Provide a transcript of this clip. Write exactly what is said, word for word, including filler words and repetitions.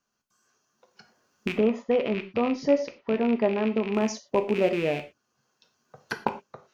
Desde entonces fueron ganando más popularidad.